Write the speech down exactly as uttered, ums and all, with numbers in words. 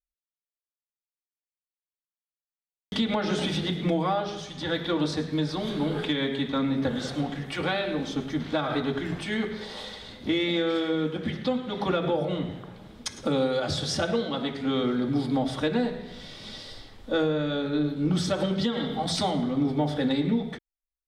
Moi je suis Philippe Mourat, je suis directeur de cette maison, donc, euh, qui est un établissement culturel, on s'occupe d'art et de culture. Et euh, depuis le temps que nous collaborons euh, à ce salon avec le, le mouvement Freinet, euh, nous savons bien ensemble, le mouvement Freinet et nous,